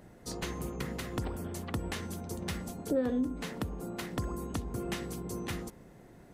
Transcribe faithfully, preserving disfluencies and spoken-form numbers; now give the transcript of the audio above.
Then